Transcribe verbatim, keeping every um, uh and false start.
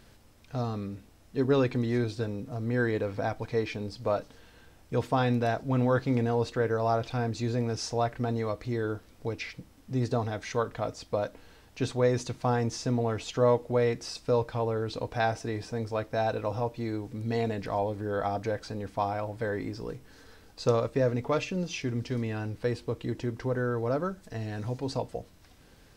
Um, it really can be used in a myriad of applications, but you'll find that when working in Illustrator, a lot of times using this select menu up here, which these don't have shortcuts, but just ways to find similar stroke weights, fill colors, opacities, things like that. It'll help you manage all of your objects in your file very easily. So if you have any questions, shoot them to me on Facebook, YouTube, Twitter, whatever, and hope it was helpful.